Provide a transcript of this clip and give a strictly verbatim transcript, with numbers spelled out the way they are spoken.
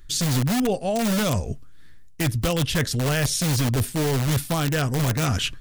season, we will all know it's Belichick's last season before we find out, oh my gosh,